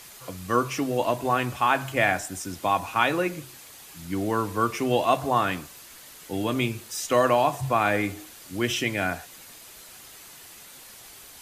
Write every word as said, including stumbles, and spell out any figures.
a virtual upline podcast. This is Bob Heilig, your virtual upline. Well, let me start off by wishing a